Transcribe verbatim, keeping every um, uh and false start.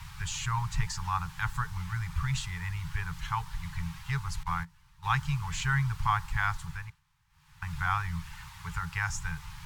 The show takes a lot of effort, and we really appreciate any bit of help you can give us by liking or sharing the podcast with any value with our guests that